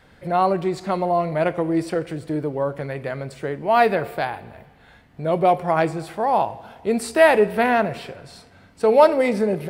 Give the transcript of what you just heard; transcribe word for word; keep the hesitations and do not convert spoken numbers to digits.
Technologies come along, medical researchers do the work, and they demonstrate why they're fattening. Nobel Prizes for all. Instead, it vanishes. So one reason it